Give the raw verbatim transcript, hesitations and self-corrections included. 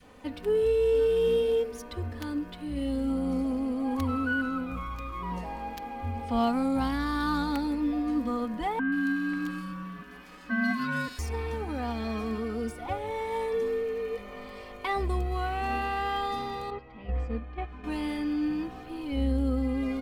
Dreams to come true, for around the bend sorrows end, and the world takes a different view.